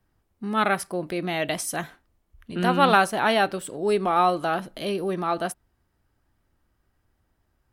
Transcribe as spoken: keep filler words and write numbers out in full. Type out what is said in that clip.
marraskuun pimeydessä. Niin mm. tavallaan se ajatus uima-altaas, ei uima-altaas,